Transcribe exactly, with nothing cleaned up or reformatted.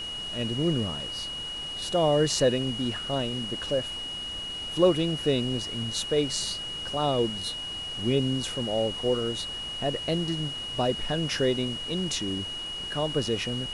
and moonrise, stars setting behind the cliff, floating things in space, clouds, winds from all quarters, had ended by penetrating into the composition